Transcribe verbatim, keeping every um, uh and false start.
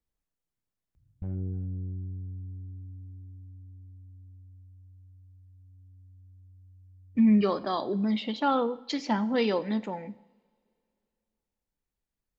嗯，有的，我们学校之前会有那种